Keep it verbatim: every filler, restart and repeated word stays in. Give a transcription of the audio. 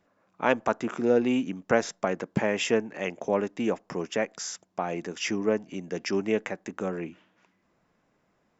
I'm particularly impressed by the passion and quality of projects by the children in the Junior category